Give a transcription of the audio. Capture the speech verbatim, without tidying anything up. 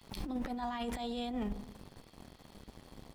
มึงเป็นอะไรใจเย็น